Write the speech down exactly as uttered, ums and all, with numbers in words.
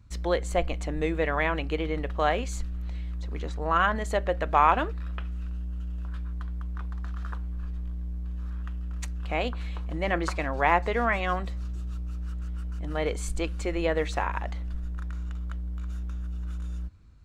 split second to move it around and get it into place. So we just line this up at the bottom. Okay, and then I'm just going to wrap it around and let it stick to the other side.